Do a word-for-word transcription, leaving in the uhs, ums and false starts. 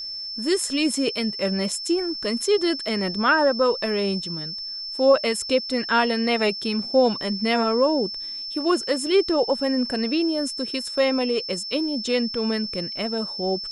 This Lizzie and Ernestine considered an admirable arrangement, for as Captain Allen never came home and never wrote, he was as little of an inconvenience to his family as any gentleman can ever hope